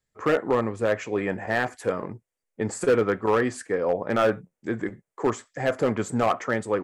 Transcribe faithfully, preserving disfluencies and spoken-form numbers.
print run was actually in halftone instead of the grayscale. And I, of course, halftone does not translate